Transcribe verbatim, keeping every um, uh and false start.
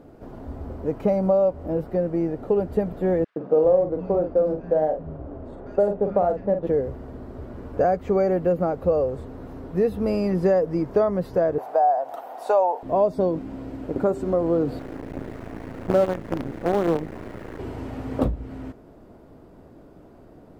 it came up, and it's going to be the coolant temperature is below the coolant thermostat specified temperature. The actuator does not close. This means that the thermostat is bad. So also the customer was smelling the oil.